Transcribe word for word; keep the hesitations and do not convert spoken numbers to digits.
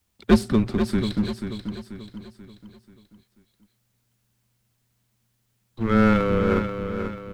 Estland tatsächlich. Äh,